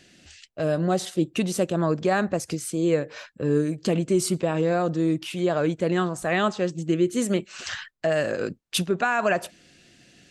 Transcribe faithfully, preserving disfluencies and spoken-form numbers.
Euh, moi, je fais que du sac à main haut de gamme parce que c'est euh, euh, qualité supérieure de cuir euh, italien, j'en sais rien, tu vois, je dis des bêtises, mais euh, tu peux pas, voilà, tu